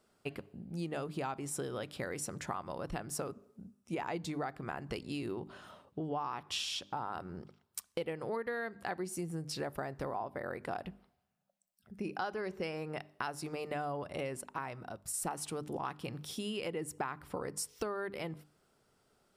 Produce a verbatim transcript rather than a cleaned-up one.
like, you know, he obviously like carries some trauma with him. So yeah, I do recommend that you watch um, it in order. Every season's different. They're all very good. The other thing, as you may know, is I'm obsessed with Lock and Key. It is back for its third and